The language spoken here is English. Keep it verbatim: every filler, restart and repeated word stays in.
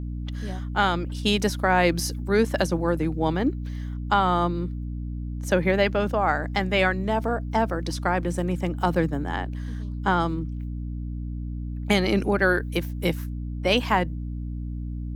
Yeah. Um, he describes Ruth as a worthy woman. Um, so here they both are, and they are never, ever described as anything other than that. Mm-hmm. Um, and in order, if if they had